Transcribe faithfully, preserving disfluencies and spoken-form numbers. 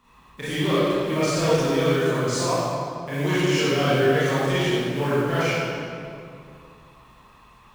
If you look, you must tell to the other from the saw, and wish to show neither exaltation nor depression.